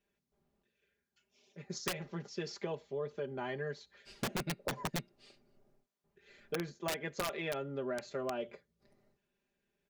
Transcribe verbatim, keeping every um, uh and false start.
San Francisco fourth and Niners. There's like it's all, you know, and the rest are like